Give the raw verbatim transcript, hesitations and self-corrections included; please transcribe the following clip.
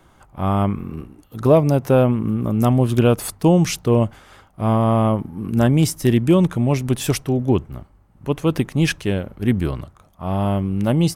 А главное это, на мой взгляд, в том, что а, на месте ребенка может быть все что угодно. Вот в этой книжке ребенок, а на месте